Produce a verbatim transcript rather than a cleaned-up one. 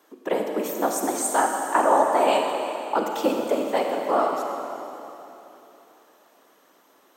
bryd wythnos nesaf ar ôl deg, ond cyn deuddeg o'r gloch.